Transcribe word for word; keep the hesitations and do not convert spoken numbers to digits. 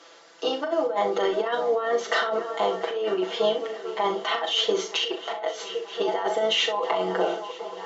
Even when the young ones come and play with him and touch his cheek pads, he doesn't show anger.